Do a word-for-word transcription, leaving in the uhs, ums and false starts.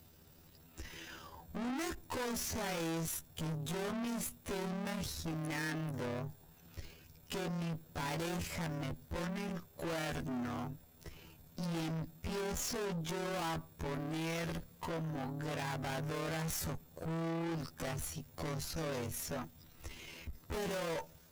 Una cosa es que yo me esté imaginando que mi pareja me pone el cuerno y empiezo yo a poner como grabadoras ocultas y cosas eso. Pero